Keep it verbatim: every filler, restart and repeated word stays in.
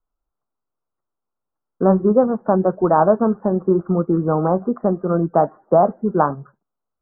Les bigues estan decorades amb senzills motius geomètrics en tonalitats verds i blancs.